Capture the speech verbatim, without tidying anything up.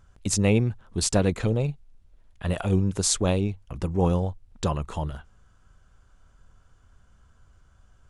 Its name was Stadacone, and it owned the sway of the royal Donnacona.